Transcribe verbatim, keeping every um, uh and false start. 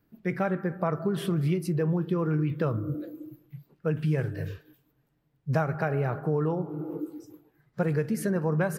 pe care pe parcursul vieții de multe ori îl uităm, îl pierdem, dar care e acolo, pregătit să ne vorbească